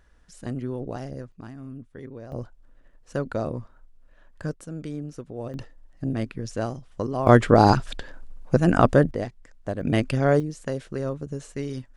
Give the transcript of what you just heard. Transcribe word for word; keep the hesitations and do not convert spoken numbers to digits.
send you away of my own free will. So go, cut some beams of wood, and make yourself a large raft with an upper deck that it may carry you safely over the sea.